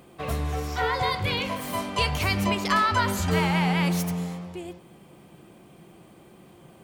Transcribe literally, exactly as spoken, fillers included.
Allerdings, ihr kennt mich aber schlecht.